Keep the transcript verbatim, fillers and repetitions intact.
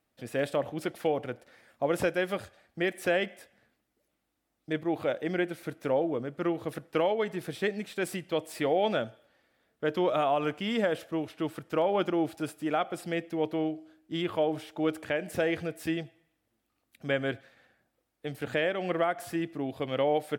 Das ist sehr stark herausgefordert. Aber es hat einfach mir gezeigt, wir brauchen immer wieder Vertrauen. Wir brauchen Vertrauen in die verschiedensten Situationen. Wenn du eine Allergie hast, brauchst du Vertrauen darauf, dass die Lebensmittel, die du einkaufst, gut gekennzeichnet sind. Wenn wir im Verkehr unterwegs sind, brauchen wir auch